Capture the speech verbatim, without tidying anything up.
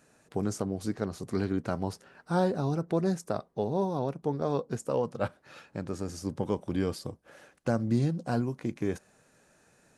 pone esa música, nosotros le gritamos, ay, ahora pon esta, o ahora ponga o- esta otra. Entonces es un poco curioso. También algo que, que